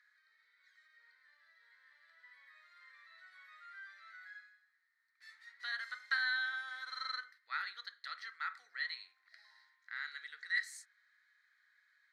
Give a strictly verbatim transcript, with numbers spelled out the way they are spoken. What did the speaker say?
Wow, you got the Dodger map already. And let me look at this.